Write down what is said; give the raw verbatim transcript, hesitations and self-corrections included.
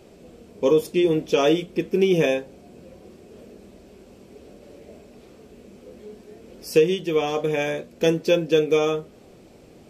और उसकी ऊंचाई कितनी है? सही जवाब है कंचनजंगा